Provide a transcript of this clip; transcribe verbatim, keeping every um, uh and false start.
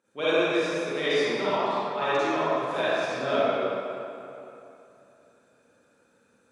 Whether this is the case or not, I do not profess to know.